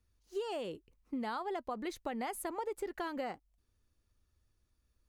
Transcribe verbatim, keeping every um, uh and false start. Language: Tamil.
யே! நாவல பப்ளிஷ் பண்ண சம்மதிச்சிருக்காங்க!